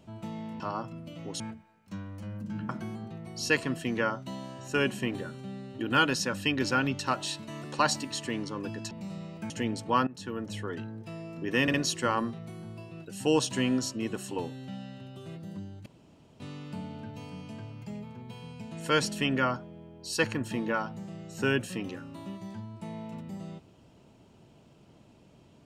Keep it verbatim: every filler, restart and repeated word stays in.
Ha or second finger, third finger. You'll notice our fingers only touch the plastic strings on the guitar, strings one, two and three. We then strum the four strings near the floor. First finger, second finger, third finger.